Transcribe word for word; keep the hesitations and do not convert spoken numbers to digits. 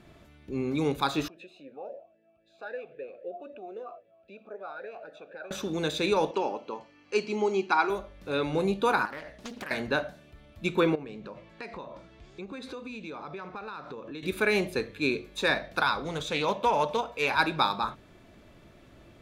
io in fase successiva sarebbe opportuno di provare a cercare su una sei otto otto e di monitorarlo, eh, monitorare il trend di quel momento. Ecco, in questo video abbiamo parlato le differenze che c'è tra una sei otto otto e Alibaba.